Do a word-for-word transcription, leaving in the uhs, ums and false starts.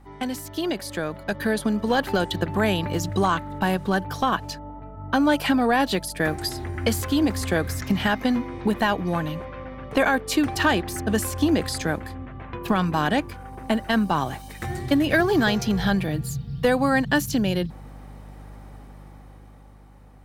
An ischemic stroke occurs when blood flow to the brain is blocked by a blood clot. Unlike hemorrhagic strokes, ischemic strokes can happen without warning. There are two types of ischemic stroke, thrombotic and embolic. In the early nineteen hundreds, there were an estimated